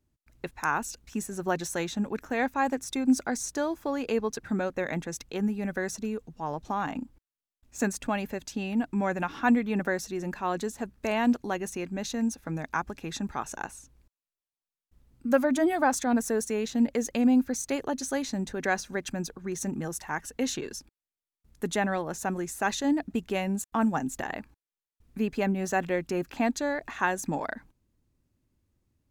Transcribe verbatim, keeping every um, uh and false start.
If passed, pieces of legislation would clarify that students are still fully able to promote their interest in the university while applying. Since twenty fifteen, more than one hundred universities and colleges have banned legacy admissions from their application process. The Virginia Restaurant Association is aiming for state legislation to address Richmond's recent meals tax issues. The General Assembly session begins on Wednesday. V P M News editor Dave Cantor has more.